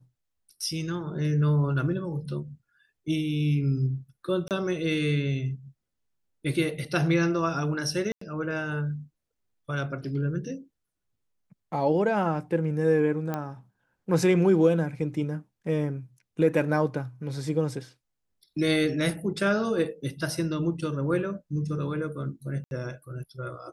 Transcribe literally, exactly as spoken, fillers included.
Sí, no, eh, no, a mí no me gustó. Y mm, contame, eh, ¿es que estás mirando a- alguna serie ahora para particularmente? Ahora terminé de ver una, una serie muy buena argentina, em, El Eternauta, no sé si conoces. Le, la he escuchado, eh, está haciendo mucho revuelo, mucho revuelo con, con esta, con nuestra